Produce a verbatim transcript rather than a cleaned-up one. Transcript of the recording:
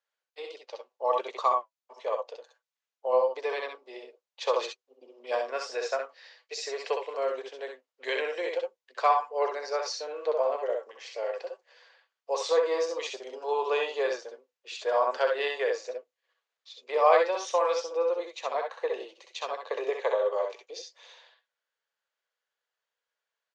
gittim. Orada bir kamp yaptık. O bir de benim bir çalıştığım, yani nasıl desem, bir sivil toplum örgütünde gönüllüydüm. Kamp organizasyonunu da bana bırakmışlardı. O sıra gezdim işte. Bir Muğla'yı gezdim. İşte Antalya'yı gezdim. Bir aydan sonrasında da bir Çanakkale'ye gittik. Çanakkale'de karar verdik biz.